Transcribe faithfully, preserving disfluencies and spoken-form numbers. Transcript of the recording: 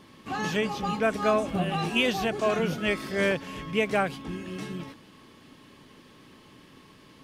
żyć i dlatego jeżdżę po różnych biegach